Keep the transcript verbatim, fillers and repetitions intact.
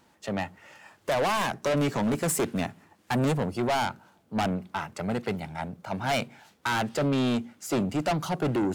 ใช่ไหมแต่ว่ากรณีของลิขสิทธิ์เนี่ยอันนี้ผมคิดว่ามันอาจจะไม่ได้เป็นอย่างนั้นทำให้อาจจะมีสิ่งที่ต้องเข้าไปดู